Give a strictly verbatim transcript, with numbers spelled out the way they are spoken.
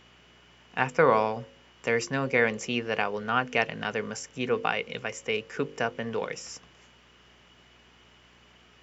After all, there is no guarantee that I will not get another mosquito bite if I stay cooped up indoors.